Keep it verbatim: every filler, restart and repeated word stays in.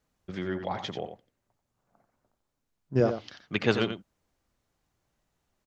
it would be rewatchable. Yeah. Because, because we,